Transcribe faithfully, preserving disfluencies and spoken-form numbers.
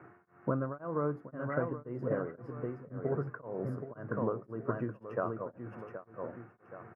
When the railroads penetrated these areas, imported coal supplanted locally produced charcoal.